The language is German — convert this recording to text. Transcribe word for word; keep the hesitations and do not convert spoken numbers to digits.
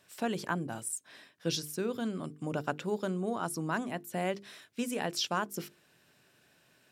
völlig anders. Regisseurin und Moderatorin Mo Asumang erzählt, wie sie als schwarze